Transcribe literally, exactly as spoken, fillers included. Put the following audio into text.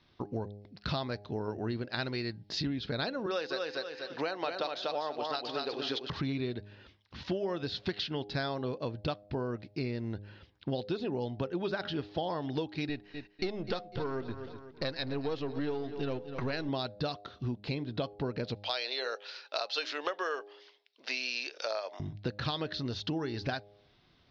or comic or, or even animated series fan. I didn't realize that, realize that, that Grandma, Grandma Duck's, Duck's Farm was not something that was just created for this fictional town of, of Duckburg in Walt Disney World, but it was actually a farm located in Duckburg, and, and there was a real, you know, Grandma Duck who came to Duckburg as a pioneer. Uh, so if you remember the um, the comics and the stories, that